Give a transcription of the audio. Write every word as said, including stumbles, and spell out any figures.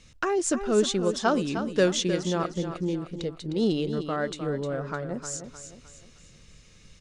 I suppose she will tell you, though she has not been communicative to me in regard to your Royal Highness.